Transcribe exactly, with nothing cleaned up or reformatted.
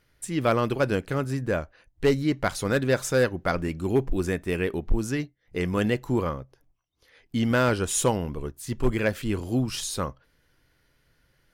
S'il va à l'endroit d'un candidat payé par son adversaire ou par des groupes aux intérêts opposés est monnaie courante. Images sombres, typographie rouge sang,